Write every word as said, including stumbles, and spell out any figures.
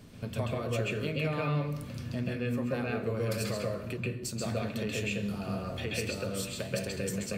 and talk about your income, and then from that we'll go ahead and start get, get some documentation, uh, pay stubs, bank statements,